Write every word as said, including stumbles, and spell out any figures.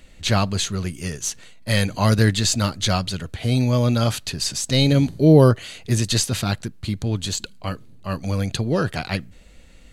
jobless really is. And are there just not jobs that are paying well enough to sustain them? Or is it just the fact that people just aren't aren't willing to work? I, I